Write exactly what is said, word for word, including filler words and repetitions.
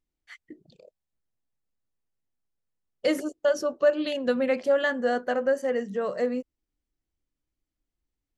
Eso está súper lindo. Mira que hablando de atardeceres, yo he visto